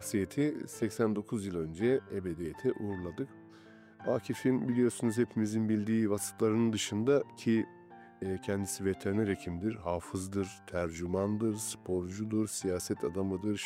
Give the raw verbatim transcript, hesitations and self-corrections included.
Şahsiyeti seksen dokuz yıl önce ebediyete uğurladık. Akif'in biliyorsunuz hepimizin bildiği vasıflarının dışında ki kendisi veteriner hekimdir, hafızdır, tercümandır, sporcudur, siyaset adamıdır,